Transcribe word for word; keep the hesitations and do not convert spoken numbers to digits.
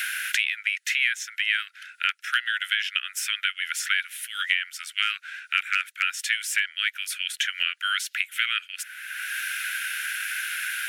D M V T S and B L at Premier Division on Sunday. We've a slate of four games as well. At half past two, Saint Michael's host to Marlborough, Peak Villa host